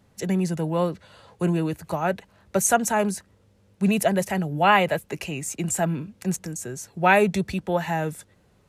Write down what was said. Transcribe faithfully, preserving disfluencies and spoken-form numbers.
enemies of the world when we're with God. But sometimes we need to understand why that's the case in some instances. Why do people have